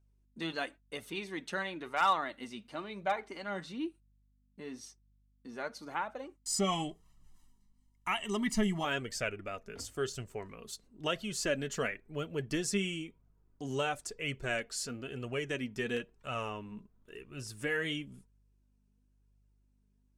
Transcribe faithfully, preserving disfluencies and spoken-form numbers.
Dude, like, if he's returning to Valorant, is he coming back to N R G? Is is that what's happening? So, I, let me tell you why I'm excited about this, first and foremost. Like you said, and it's right. When, when Dizzy left Apex and the, in the way that he did it, um, it was very...